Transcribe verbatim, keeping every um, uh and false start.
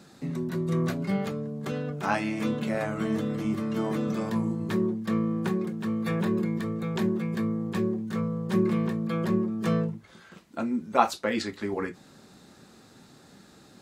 I ain't carrying me no load. And that's basically what it